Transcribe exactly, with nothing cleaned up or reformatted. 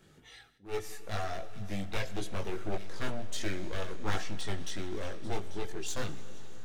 with uh, the death of his mother, who had come to uh, Washington to uh, live with her son.